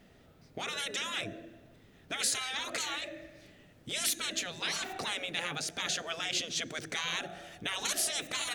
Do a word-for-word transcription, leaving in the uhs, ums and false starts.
What are they doing? They're saying, okay, you spent your life claiming to have a special relationship with God. Now let's see if God